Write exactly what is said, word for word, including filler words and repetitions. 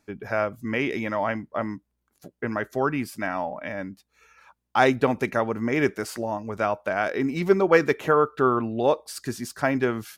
have made, you know, I'm, I'm in my forties now, and I don't think I would have made it this long without that. And even the way the character looks, because he's kind of